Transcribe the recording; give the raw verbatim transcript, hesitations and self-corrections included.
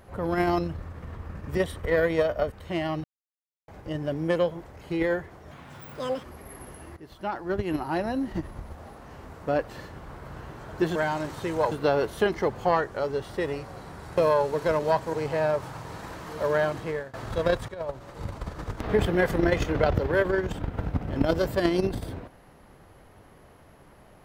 around this area of town in the middle here. Yeah. It's not really an island, but this is around and see what is the central part of the city. So we're going to walk what we have around here. So let's go. Here's some information about the rivers and other things.